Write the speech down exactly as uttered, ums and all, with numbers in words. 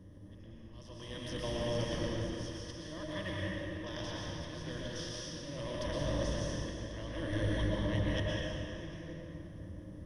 Mausoleums and all those other places. They are kind of classic because they're just, you know, hotels around there. One more maybe.